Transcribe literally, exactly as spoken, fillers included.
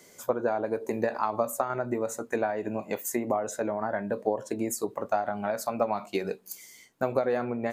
Transfer ജാലകത്തിന്റെ അവസാന ദിവസത്തിലായിരുന്നു F C Barcelona രണ്ട് Portuguese super താരങ്ങളെ സ്വന്തമാക്കിയത്. നമുക്കറിയാം, മുന്നേ